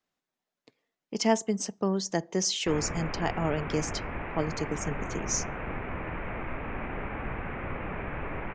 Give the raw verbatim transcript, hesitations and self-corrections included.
It has been supposed that this shows anti-Orangist political sympathies.